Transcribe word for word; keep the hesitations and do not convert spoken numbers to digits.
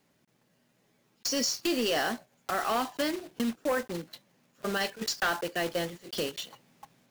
Cystidia are often important for microscopic identification.